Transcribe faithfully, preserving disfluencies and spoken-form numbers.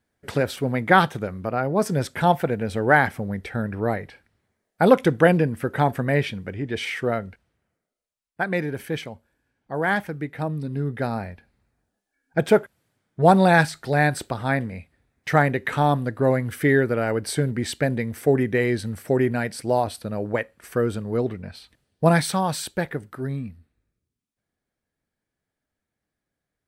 cliffs when we got to them, but I wasn't as confident as a rat when we turned right. I looked to Brendan for confirmation, but he just shrugged. That made it official. Araf had become the new guide. I took one last glance behind me, trying to calm the growing fear that I would soon be spending forty days and forty nights lost in a wet, frozen wilderness, when I saw a speck of green.